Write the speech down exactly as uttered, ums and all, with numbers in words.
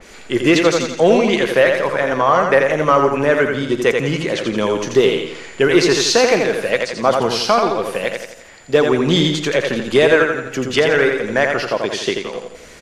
If this was the only effect of N M R, then N M R would never be the technique as we know it today. There is a second effect, a much more subtle effect, that we need to actually gather, to generate a macroscopic signal.